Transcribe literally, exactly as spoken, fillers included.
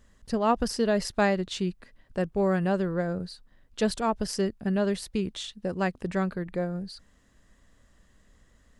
till opposite I spied a cheek that bore another rose, just opposite another speech that like the drunkard goes.